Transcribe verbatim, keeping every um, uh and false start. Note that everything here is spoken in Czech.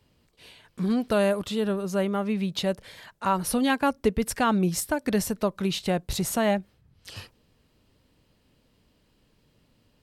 Hmm, to je určitě zajímavý výčet. A jsou nějaká typická místa, kde se to klíště přisaje?